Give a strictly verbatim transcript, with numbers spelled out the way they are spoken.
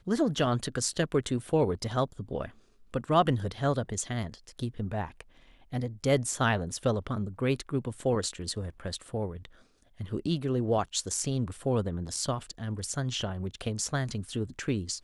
Little John took a step or two forward to help the boy, but Robin Hood held up his hand to keep him back, and a dead silence fell upon the great group of foresters who had pressed forward, and who eagerly watched the scene before them in the soft amber sunshine which came slanting through the trees.